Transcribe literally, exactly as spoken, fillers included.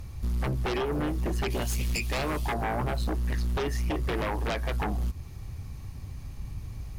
Anteriormente se clasificaba como una subespecie de la urraca común.